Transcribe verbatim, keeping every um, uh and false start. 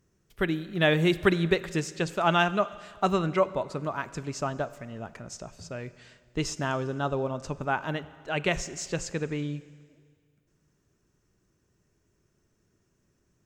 It's pretty, you know, he's pretty ubiquitous. Just for, and I have not, other than Dropbox, I've not actively signed up for any of that kind of stuff. So this now is another one on top of that, and it, I guess it's just going to be.